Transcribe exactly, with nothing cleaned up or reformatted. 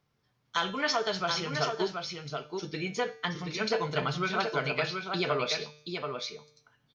Algunes altres versions del C U P s'utilitzen en funcions de contramesures electròniques i avaluació.